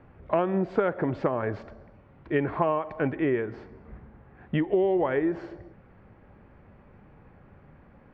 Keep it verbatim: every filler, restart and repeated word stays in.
uncircumcised in heart and ears. You always